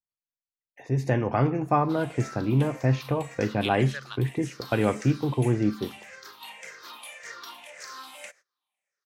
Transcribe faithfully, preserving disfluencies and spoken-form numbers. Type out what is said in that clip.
Es ist ein orangenfarbener, kristalliner Feststoff, welcher leicht flüchtig, radioaktiv und korrosiv ist.